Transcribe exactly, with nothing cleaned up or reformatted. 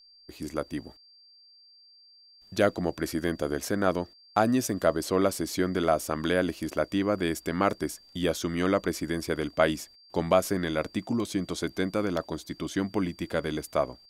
legislativo. Ya como presidenta del Senado, Áñez encabezó la sesión de la Asamblea Legislativa de este martes y asumió la presidencia del país, con base en el artículo ciento setenta de la Constitución Política del Estado.